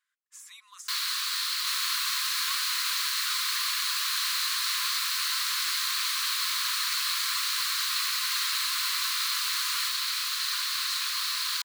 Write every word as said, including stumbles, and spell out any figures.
Seamlessly.